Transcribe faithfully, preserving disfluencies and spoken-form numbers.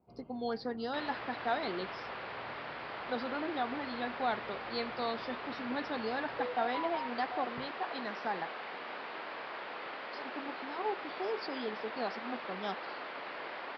este, como el sonido de las cascabeles. Nosotros nos llevamos el niño al cuarto y entonces pusimos el sonido de los cascabeles en una corneta en la sala. O sea, como que, no, ¿qué es eso? Y él se quedó así como extrañado.